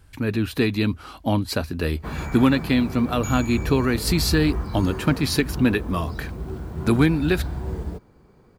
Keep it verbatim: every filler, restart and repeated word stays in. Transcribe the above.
Meadow Stadium on Saturday. The winner came from Alhagi Torre Cisse on the twenty-sixth minute mark. The win lifted